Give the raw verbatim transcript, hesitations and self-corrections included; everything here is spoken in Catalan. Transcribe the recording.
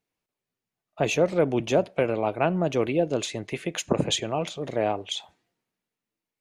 Això és rebutjat per la gran majoria dels científics professionals reals.